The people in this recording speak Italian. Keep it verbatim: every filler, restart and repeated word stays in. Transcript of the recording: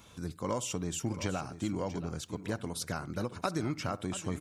del Colosso dei Surgelati, luogo dove è scoppiato lo scandalo, ha denunciato i suoi